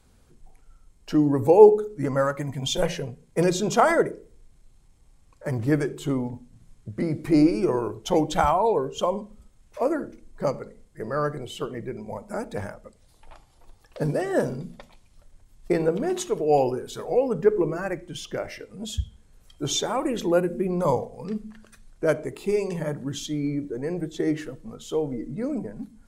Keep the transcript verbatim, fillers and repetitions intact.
to revoke the American concession in its entirety and give it to B P or Total or some other company. The Americans certainly didn't want that to happen. And then, in the midst of all this, and all the diplomatic discussions, the Saudis let it be known that the king had received an invitation from the Soviet Union